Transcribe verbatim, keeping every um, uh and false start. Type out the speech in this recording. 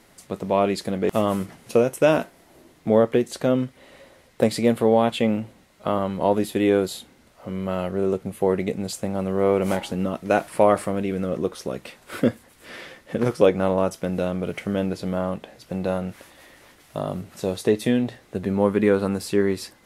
what the body's going to be. Um, so that's that. More updates to come. Thanks again for watching um, all these videos. I'm uh, really looking forward to getting this thing on the road. I'm actually not that far from it, even though it looks like it looks like not a lot's been done, but a tremendous amount has been done. Um, so stay tuned. There'll be more videos on this series.